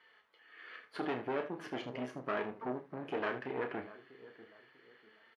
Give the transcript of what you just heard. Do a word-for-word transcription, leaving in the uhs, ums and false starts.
Zu den Werten zwischen diesen beiden Punkten gelangte er durch